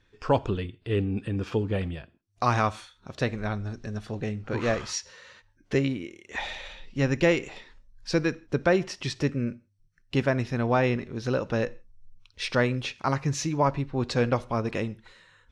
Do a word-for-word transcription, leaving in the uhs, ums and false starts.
properly in, in the full game yet? I have. I've taken it down in the, in the full game, but yeah, it's the yeah the gate. So the the beta just didn't give anything away, and it was a little bit strange. And I can see why people were turned off by the game.